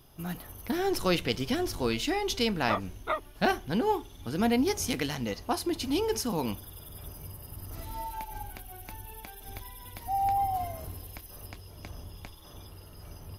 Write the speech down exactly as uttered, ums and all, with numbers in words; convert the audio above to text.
Mann, ganz ruhig, Betty, ganz ruhig. Schön stehen bleiben. Hä? Nanu, wo sind wir denn jetzt hier gelandet? Wo hast du mich denn hingezogen?